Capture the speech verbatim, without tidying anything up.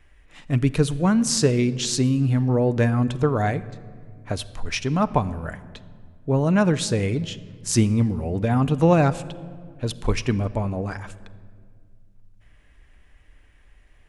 And because one sage, seeing him roll down to the right, has pushed him up on the right, while another sage, seeing him roll down to the left, has pushed him up on the left.